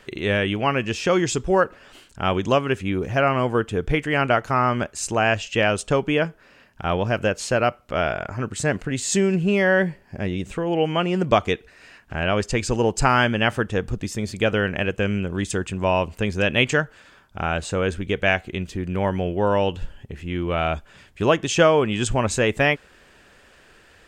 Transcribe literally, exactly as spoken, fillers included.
uh, you want to just show your support, uh, we'd love it if you head on over to patreon.com slash jazztopia. Uh, we'll have that set up uh, one hundred percent pretty soon here. Uh, you can throw a little money in the bucket. Uh, it always takes a little time and effort to put these things together and edit them, the research involved, things of that nature. Uh, so as we get back into normal world, if you uh, if you like the show and you just want to say thanks,